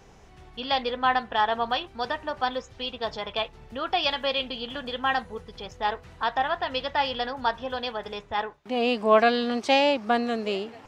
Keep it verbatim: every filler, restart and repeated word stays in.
ఇళ్ల నిర్మాణం ప్రారంభమై మొదట్లో పనులు స్పీడ్ గా జరిగాయి. నూట ఎనభై రెండు ఇళ్లు నిర్మాణం పూర్తి చేశారు. ఆ తర్వాత మిగతా ఇళ్లను మధ్యలోనే వదిలేశారు. ఈ గోడల నుంచే ఇబ్బంది ఉంది.